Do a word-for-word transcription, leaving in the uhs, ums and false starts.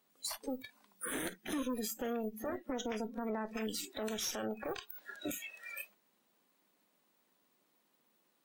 Тут достается, можно заправлять в ту машинку.